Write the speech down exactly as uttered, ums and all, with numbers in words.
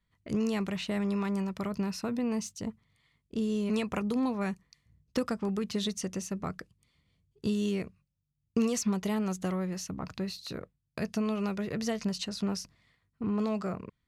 не обращая внимания на породные особенности и не продумывая то, как вы будете жить с этой собакой. И несмотря на здоровье собак. То есть это нужно обязательно. Сейчас у нас много